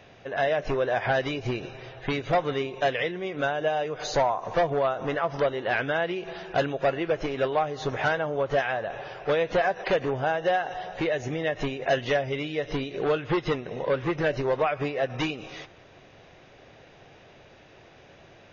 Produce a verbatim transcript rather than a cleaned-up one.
الآيات والأحاديث في فضل العلم ما لا يحصى، فهو من أفضل الأعمال المقربة إلى الله سبحانه وتعالى، ويتأكد هذا في أزمنة الجاهلية والفتن والفتنة وضعف الدين.